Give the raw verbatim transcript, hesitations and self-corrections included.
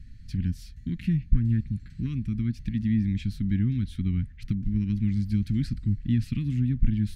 Окей, понятненько. Ладно, то давайте три дивизии мы сейчас уберем отсюда, чтобы была возможность сделать высадку. И я сразу же ее пририсую.